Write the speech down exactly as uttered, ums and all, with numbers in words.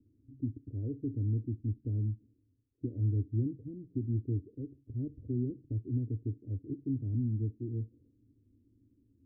die ich brauche, damit ich mich dann für engagieren kann, für dieses Extra-Projekt, was immer das jetzt auch ist im Rahmen des